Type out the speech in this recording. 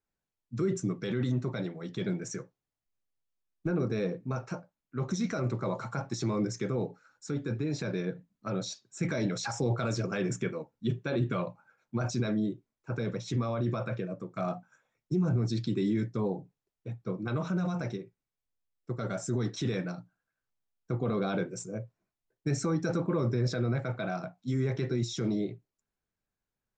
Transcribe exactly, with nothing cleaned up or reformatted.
ドイツのベルリンとかにも行けるんですよ。なので、まあ、たろくじかんとかはかかってしまうんですけど、そういった電車であのし世界の車窓からじゃないですけど、ゆったりと街並み、例えばひまわり畑だとか、今の時期で言うと、えっと、菜の花畑とかがすごい綺麗なところがあるんですね。で、そういったところを電車の中から夕焼けと一緒に